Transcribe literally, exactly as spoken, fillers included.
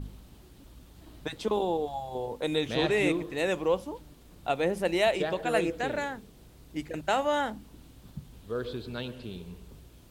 De hecho, en el show de, que tenía de Broso, a veces salía y toca la guitarra y cantaba. Verses nineteen.